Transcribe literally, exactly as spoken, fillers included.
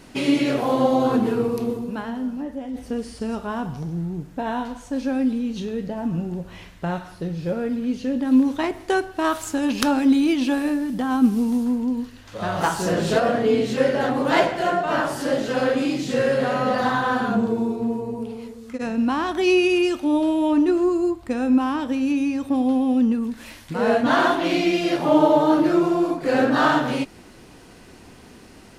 Irons-nous. Mademoiselle, ce sera vous, par ce joli jeu d'amour, par ce joli jeu d'amourette, par ce joli jeu d'amour. Par ce joli jeu d'amourette, par ce joli jeu d'amour. Que marierons-nous, que marierons-nous, que marierons-nous, que marierons-nous.